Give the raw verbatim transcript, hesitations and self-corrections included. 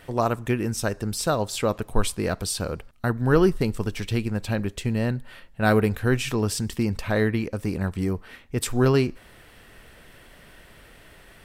a lot of good insight themselves throughout the course of the episode. I'm really thankful that you're taking the time to tune in, and I would encourage you to listen to the entirety of the interview. It's really